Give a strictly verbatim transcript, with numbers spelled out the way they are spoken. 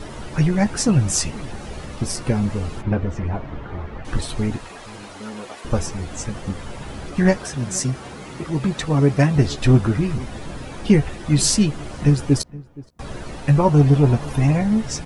"Why, Your Excellency," the scoundrel Nebothy Hatmakar persuaded him in a murmur of fussy excitement. "Your Excellency, it will be to our advantage to agree. Here, you see, there's this, there's this, and all the little affairs.